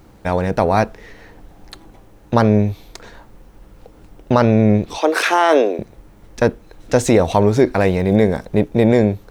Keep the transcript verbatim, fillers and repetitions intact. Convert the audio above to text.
นะวันนี้แต่ว่ามันมันค่อนข้างจะจะเสียความรู้สึกอะไรอย่างเงี้ยนิดนึงอ่ะนิดนิดนึง